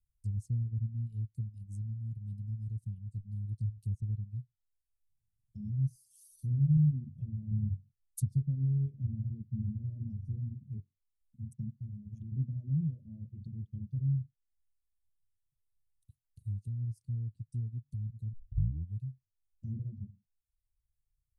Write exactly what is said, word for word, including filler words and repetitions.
जैसे अगर हमें एक मैक्सिमम और मिनिमम एरे फाइंड करनी होगी तो हम कैसे करेंगे? सो सबसे पहले लाइक मिनिमम और मैक्सिमम एक वेरिएबल बना लेंगे और इटरेट करते रहेंगे। ठीक है, और इसका वो कितनी होगी टाइम कब होगी?